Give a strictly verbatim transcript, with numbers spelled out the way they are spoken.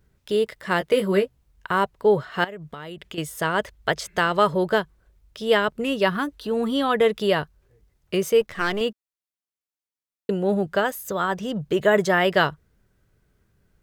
Cake खाते हुए आपको हर बाइट के साथ पछतावा होगा कि आपने यहाँ क्यों ही ऑर्डर किया। इसे खाने मुंह का स्वाद ही बिगड़ जाएगा।